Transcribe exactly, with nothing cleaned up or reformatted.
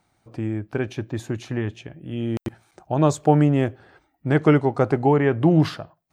treće tisućljeće. I ona spominje nekoliko kategorija duša.